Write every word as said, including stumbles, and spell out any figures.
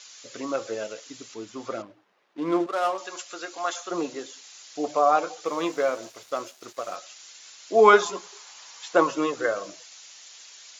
a primavera e depois o verão. E no verão temos que fazer como as formigas, poupar para o inverno, para estarmos preparados. Hoje estamos no inverno.